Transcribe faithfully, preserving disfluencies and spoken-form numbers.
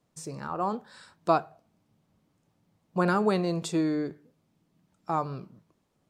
missing out on. But when I went into um,